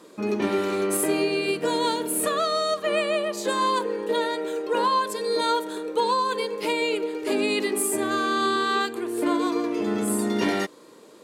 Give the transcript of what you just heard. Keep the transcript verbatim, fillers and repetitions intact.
See God's salvation plan, wrought in love, born in pain, paid in sacrifice.